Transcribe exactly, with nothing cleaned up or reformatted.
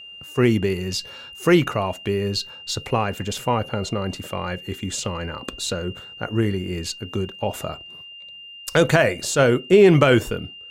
free beers, free craft beers supplied for just five pounds ninety-five if you sign up. So that really is a good offer. Okay, so Ian Botham,